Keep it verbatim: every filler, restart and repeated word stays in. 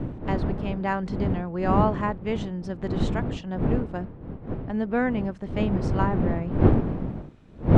As we came down to dinner, we all had visions of the destruction of Louvre and the burning of the famous library.